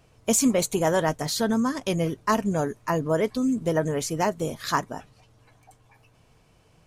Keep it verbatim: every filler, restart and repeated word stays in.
Es investigadora taxónoma en el Arnold Arboretum de la Universidad de Harvard.